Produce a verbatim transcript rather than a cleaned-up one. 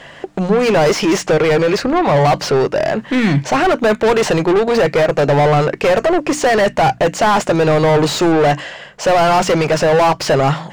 muinaishistoriaan, eli sun oman lapsuuteen. Mm. Sähän oot meidän podissa niin kuin lukuisia kertoja tavallaan kertonutkin sen, että, että säästäminen on ollut sulle sellainen asia, mikä se on lapsena